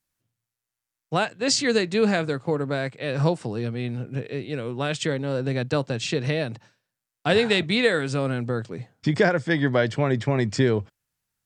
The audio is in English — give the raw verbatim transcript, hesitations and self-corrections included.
This year they do have their quarterback. And hopefully, I mean, you know, last year I know that they got dealt that shit hand. I think they beat Arizona and Berkeley. You got to figure by twenty twenty-two,